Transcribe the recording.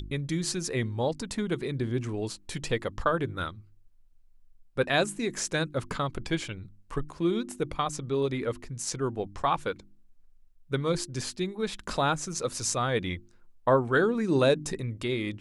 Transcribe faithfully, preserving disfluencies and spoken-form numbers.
induces a multitude of individuals to take a part in them. But as the extent of competition precludes the possibility of considerable profit, the most distinguished classes of society are rarely led to engage